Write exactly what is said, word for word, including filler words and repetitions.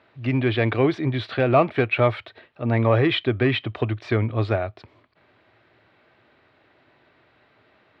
ginn durch eng großindustrielle Landwirtschaft an enger hechte Beichteproduktion ersät.